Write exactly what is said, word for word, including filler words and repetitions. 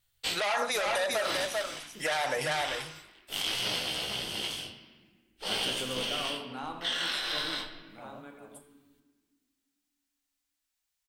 Lord भी होता है पर यहाँ नहीं यहाँ नहीं। अच्छा चलो बताओ नाम है कुछ नाम है कुछ